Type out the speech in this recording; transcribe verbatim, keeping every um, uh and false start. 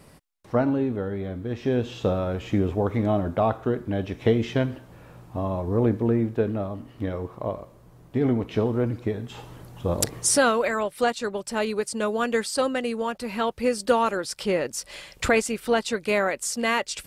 friendly, very ambitious. Uh, she was working on her doctorate in education. Uh, really believed in, uh, you know, uh, dealing with children and kids. So. so Errol Fletcher will tell you it's no wonder so many want to help his daughter's kids. Tracy Fletcher Garrett snatched